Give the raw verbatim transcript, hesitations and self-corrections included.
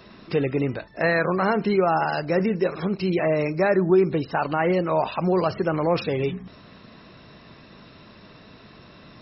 talagelinba run ahaantii waa gaadiid runtii gaari weyn bay saarnaayeen oo xamuul ah sida naloo sheegay